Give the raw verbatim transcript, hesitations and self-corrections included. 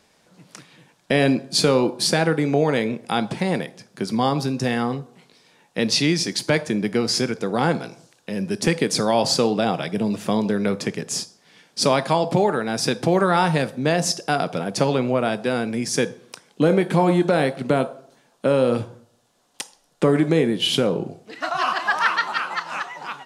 And so Saturday morning, I'm panicked because Mom's in town, and she's expecting to go sit at the Ryman. And the tickets are all sold out. I get on the phone, there are no tickets. So I called Porter, and I said, Porter, I have messed up. And I told him what I'd done. And he said, let me call you back in about uh, thirty minutes or so.